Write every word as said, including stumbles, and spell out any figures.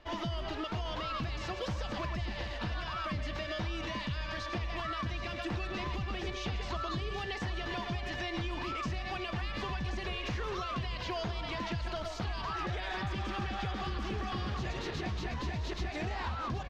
Check it out.